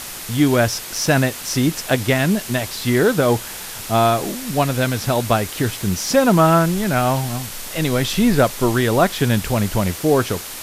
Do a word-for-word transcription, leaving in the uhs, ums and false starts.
U S Senate seats again next year, though uh, one of them is held by Kyrsten Sinema, and, you know, well, anyway, she's up for re-election in twenty twenty-four. She'll